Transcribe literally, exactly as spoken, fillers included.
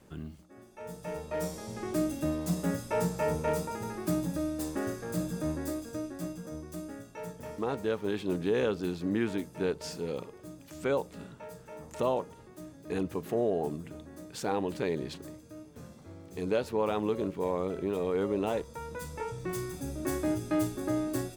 My definition of jazz is music that's uh, felt, thought, and performed simultaneously. And that's what I'm looking for, you know, every night.